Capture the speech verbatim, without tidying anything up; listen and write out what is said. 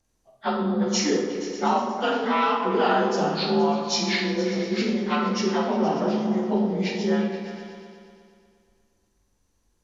他不能去，然后但是他回来讲说，其实不是因为他能去，他后来的因为后面时间。